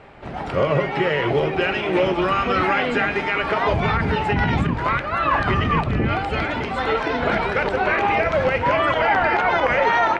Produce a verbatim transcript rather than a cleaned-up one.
Okay, well, Denny rolls around to the right side. He got a couple of blockers. He makes a cut. Can he get to the outside? He's still back. Cuts it back the other way. Comes it back the other way.